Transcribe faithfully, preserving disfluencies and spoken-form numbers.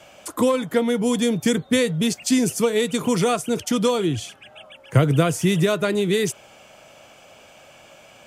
Сколько мы будем терпеть бесчинство этих ужасных чудовищ? Когда съедят они весь